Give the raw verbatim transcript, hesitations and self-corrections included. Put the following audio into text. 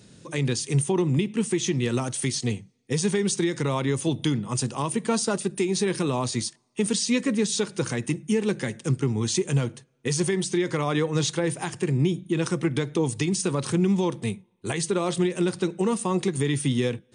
Eindes en vorm nie professionele advies nie. S F M Streekradio voldoen aan Suid-Afrika se advertensieregulasies en verseker deursigtigheid en eerlikheid in promosie-inhoud. S F M Streekradio onderskryf egter nie enige produkte of dienste wat genoem word nie. Luisteraars moet die inligting onafhanklik verifieer